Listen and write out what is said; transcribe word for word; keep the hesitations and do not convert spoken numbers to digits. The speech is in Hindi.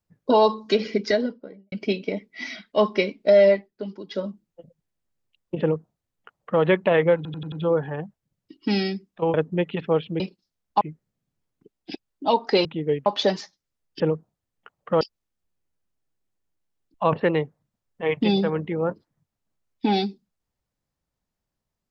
ओके चलो कोई नहीं, ठीक है। ओके, अ, तुम पूछो। चलो, प्रोजेक्ट टाइगर जो है, हम्म। तो भारत में किस वर्ष में की ओके, की गई थी? ऑप्शंस। चलो, option A hmm. Nineteen seventy one, hmm.